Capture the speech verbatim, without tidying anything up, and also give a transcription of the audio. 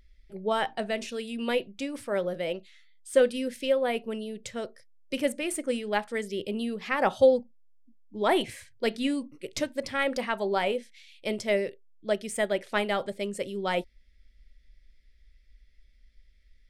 what eventually you might do for a living. So do you feel like when you took, because basically you left R I S D and you had a whole life, like you took the time to have a life and to, like you said, like find out the things that you like.